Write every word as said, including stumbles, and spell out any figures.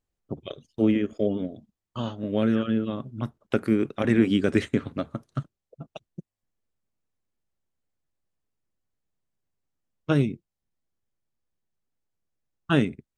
とか、そういう方の、ああ、もう我々は全くアレルギーが出るような。はい、はい。